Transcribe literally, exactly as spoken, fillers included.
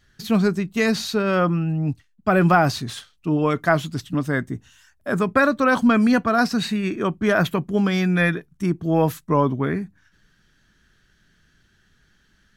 σκηνοθετικές ε, παρεμβάσεις του εκάστοτε σκηνοθέτη. Εδώ πέρα τώρα έχουμε μία παράσταση η οποία, ας το πούμε, είναι τύπου off-Broadway.